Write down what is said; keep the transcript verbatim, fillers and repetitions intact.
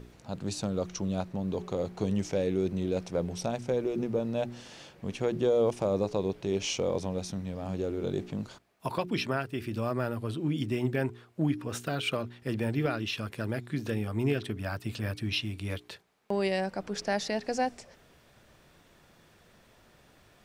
hát viszonylag csúnyát mondok, könnyű fejlődni, illetve muszáj fejlődni benne, úgyhogy a feladat adott, és azon leszünk nyilván, hogy előrelépjünk. A Kapus Mátéfi Dalmának az új idényben új posztárssal, egyben riválissal kell megküzdeni a minél több játék lehetőségért. Új kapustárs érkezett.